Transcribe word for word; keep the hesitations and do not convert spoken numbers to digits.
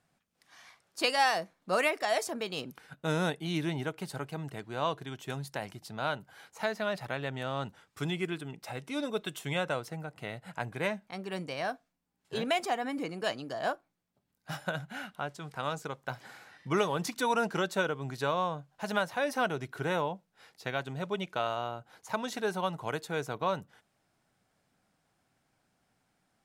제가 뭐랄까요, 선배님? 응, 이 일은 이렇게 저렇게 하면 되고요. 그리고 주영 씨도 알겠지만 사회생활 잘하려면 분위기를 좀 잘 띄우는 것도 중요하다고 생각해. 안 그래? 안 그런데요. 네? 일만 잘하면 되는 거 아닌가요? 아, 좀 당황스럽다. 물론 원칙적으로는 그렇죠, 여러분. 그죠? 하지만 사회생활이 어디 그래요? 제가 좀 해보니까 사무실에서건 거래처에서건